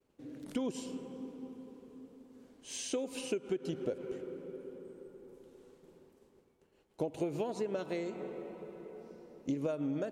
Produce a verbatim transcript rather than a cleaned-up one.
tous, sauf ce petit peuple. Contre vents et marées, il va maintenir